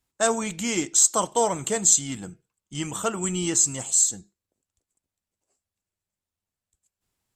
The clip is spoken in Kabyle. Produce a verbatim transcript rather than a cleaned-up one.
A wigi sṭerṭuren kan s yilem, yemxel win i asen-iḥessen.